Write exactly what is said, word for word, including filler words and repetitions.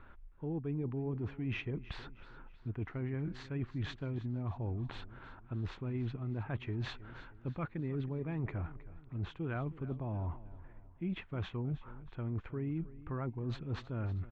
All being aboard the three ships, with the treasure safely stowed in their holds and the slaves under hatches, the buccaneers weighed anchor and stood out for the bar, each vessel towing three piraguas astern.